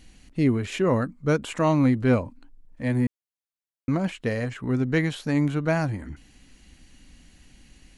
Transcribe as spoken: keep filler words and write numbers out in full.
He was short but strongly built, and his mustache were the biggest things about him.